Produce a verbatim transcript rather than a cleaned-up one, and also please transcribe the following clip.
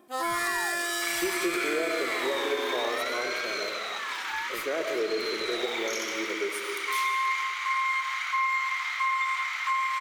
Houston grew up in Columbia Falls, Montana, and graduated from Brigham Young University.